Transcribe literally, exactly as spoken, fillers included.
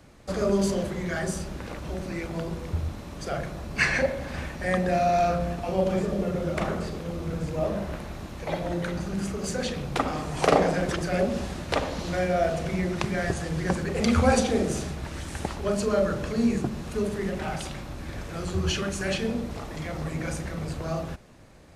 I've got a little song for you guys. Hopefully it won't suck. And uh, I will play some of my brother Art a little bit as well. And then we'll conclude this little session. Um, hope you guys had a good time. I'm glad uh, to be here with you guys. And if you guys have any questions whatsoever, please feel free to ask. And this was a short session. You have Maria Gussa come as well.